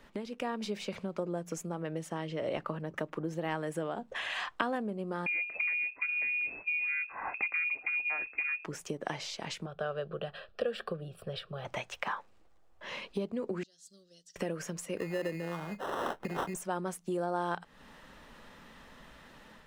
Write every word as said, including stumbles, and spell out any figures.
Neříkám, že všechno tohle, co jsem tam vymyslela, že jako hnedka půjdu zrealizovat, ale minimálně pustit, až, až Mateovi bude trošku víc než moje teďka. Jednu úžasnou věc, kterou jsem si uvědomila, když jsem s váma sdílela